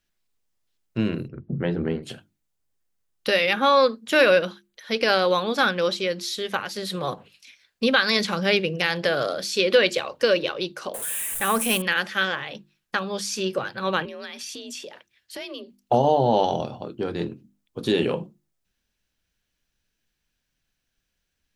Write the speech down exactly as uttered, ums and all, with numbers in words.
嗯，没什么印象。对，然后就有一个网络上很流行的吃法是什么？你把那个巧克力饼干的斜对角各咬一口，然后可以拿它来当做吸管，然后把牛奶吸起来。所以你哦，有点，我记得有。